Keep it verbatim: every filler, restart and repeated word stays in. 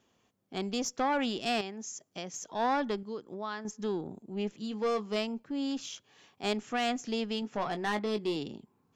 And this story ends as all the good ones do, with evil vanquished and friends living for another day.